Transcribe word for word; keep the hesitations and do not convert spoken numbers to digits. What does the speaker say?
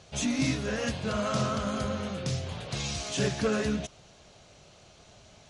Čekaju